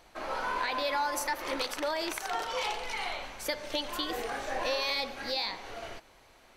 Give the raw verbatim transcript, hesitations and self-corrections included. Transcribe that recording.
I did all the stuff that makes noise, except pink teeth, and yeah.